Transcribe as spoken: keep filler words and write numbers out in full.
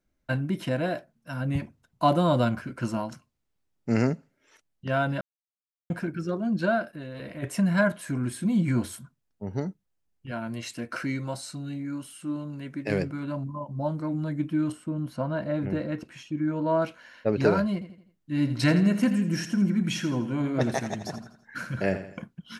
Ben bir kere hani Adana'dan kı- kız aldım. Hı hı. Yani kı- kız alınca e, etin her türlüsünü yiyorsun. Hı hı. Yani işte kıymasını yiyorsun, ne bileyim Evet. böyle ma- mangalına gidiyorsun, sana Hı. evde et pişiriyorlar. Tabii tabii. Yani e, cennete dü- düştüm gibi bir şey oldu, öyle söyleyeyim sana. Evet.